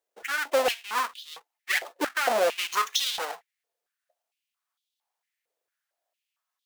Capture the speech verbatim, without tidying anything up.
Tamte łapiłki, jak ucha młodej dziewczyny.